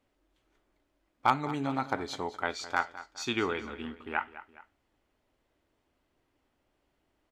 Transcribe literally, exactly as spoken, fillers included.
番組の中で紹介した資料へのリンクや